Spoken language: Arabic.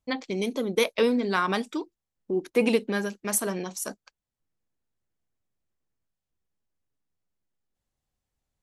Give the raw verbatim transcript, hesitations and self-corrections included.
انك ان انت متضايق قوي من اللي عملته وبتجلد مثلا مثلا نفسك.